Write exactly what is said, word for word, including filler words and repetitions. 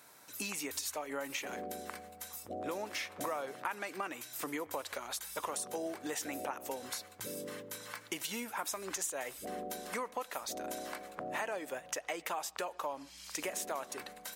easier to start your own show. Launch, grow, and make money from your podcast across all listening platforms. If you have something to say, you're a podcaster. Head over to acast dot com to get started